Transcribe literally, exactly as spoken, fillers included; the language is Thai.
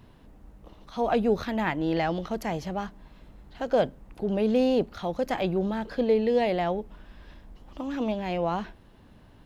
เขาอายุขนาดนี้แล้วมึงเข้าใจใช่ปะถ้าเกิดกูไม่รีบเขาก็จะอายุมากขึ้นเรื่อยๆแล้วต้องทำยังไงวะ